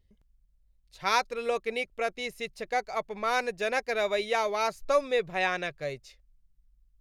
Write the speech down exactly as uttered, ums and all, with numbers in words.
छात्रलोकनिक प्रति शिक्षकक अपमानजनक रवैया वास्तवमे भयानक अछि।